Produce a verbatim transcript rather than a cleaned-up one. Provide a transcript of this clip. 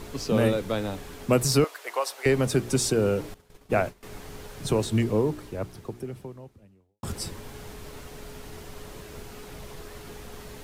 Of zo, nee. bijna. Maar het is ook... Ik was op een gegeven moment zo tussen... Uh, ja, zoals nu ook. Je hebt de koptelefoon op en je hoort...